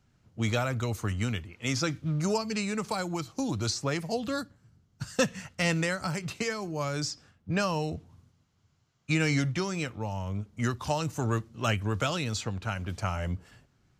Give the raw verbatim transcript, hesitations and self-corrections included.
We gotta go for unity. And he's like, you want me to unify with who? The slaveholder? And their idea was, no, you know, you're doing it wrong. You're calling for re- like rebellions from time to time.